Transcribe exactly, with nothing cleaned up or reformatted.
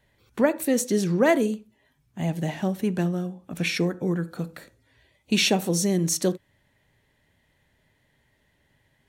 Breakfast is ready. I have the healthy bellow of a short-order cook. He shuffles in, still